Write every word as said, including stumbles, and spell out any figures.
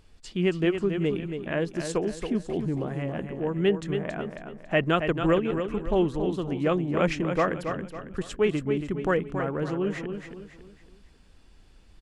He had lived with me as the sole pupil whom I had, or meant to have, had not the brilliant proposals of the young Russian guardsman persuaded me to break my resolution.